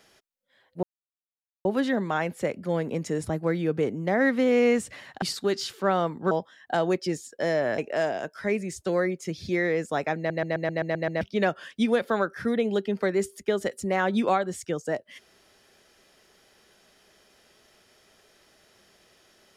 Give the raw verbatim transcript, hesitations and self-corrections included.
What was your mindset going into this? Like, were you a bit nervous? You switched from, uh, which is uh, like a crazy story to hear is like, I've never, never, never, never, never, never, you know, you went from recruiting, looking for this skill set to now you are the skill set.